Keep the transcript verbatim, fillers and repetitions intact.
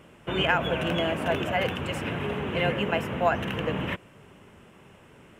We out for dinner, so I decided to just, you know, give my support to the